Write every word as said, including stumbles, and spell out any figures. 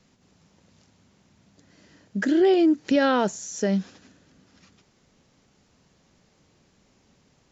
Green Piace.